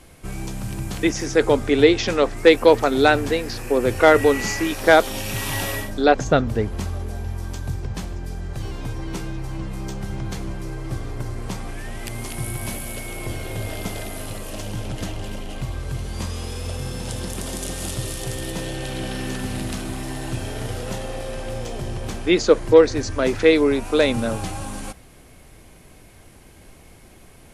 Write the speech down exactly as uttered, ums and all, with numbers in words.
This is a compilation of takeoff and landings for the Carbon Sea Cap last Sunday. This, of course, is my favorite plane now.